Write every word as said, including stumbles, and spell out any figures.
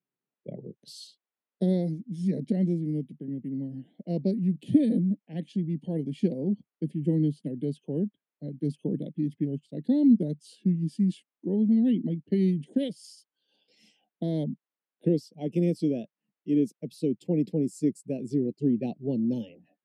That works. Uh, yeah, John doesn't even know what to bring up anymore. Uh, but you can actually be part of the show if you join us in our Discord at discord dot p h p arts dot com. That's who you see scrolling on the right. Mike Page, Chris. Um, Chris, I can answer that. It is episode twenty twenty-six point oh three point nineteen.